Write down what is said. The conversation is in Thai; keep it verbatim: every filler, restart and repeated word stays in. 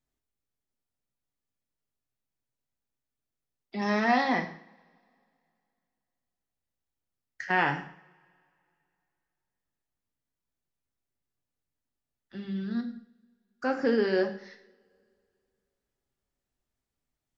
อาค่ะอืมก็คือ